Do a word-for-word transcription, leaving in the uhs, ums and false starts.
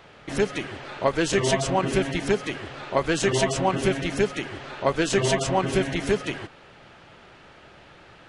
fifty or visit six one fifty fifty or visit six one fifty fifty or visit six one fifty fifty.